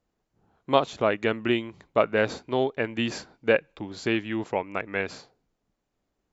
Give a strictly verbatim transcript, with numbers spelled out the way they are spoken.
Much like gambling, but there's no Andes that to save you from nightmares.